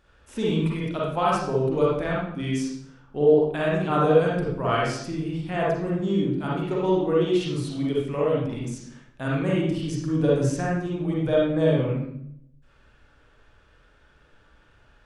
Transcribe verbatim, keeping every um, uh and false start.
think it advisable to attempt this or any other enterprise till he had renewed amicable relations with the Florentines and made his good understanding with them known.